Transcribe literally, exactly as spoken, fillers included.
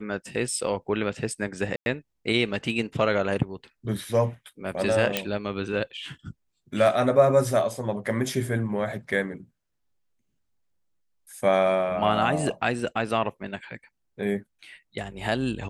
ما تحس اه كل ما تحس انك زهقان، ايه ما تيجي نتفرج على هاري بوتر. بالظبط. ما بتزهقش؟ انا لا ما بزهقش. لا انا بقى بزهق اصلا، ما بكملش فيلم واحد كامل. ف ما انا عايز عايز عايز اعرف منك حاجه. ايه؟ يعني هل